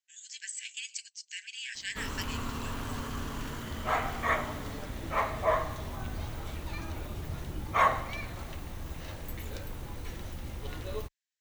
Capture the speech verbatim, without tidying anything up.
رودي بس احكي لي انت كنت بتعملي ايه عشان انا هفاجئك دلوقتي.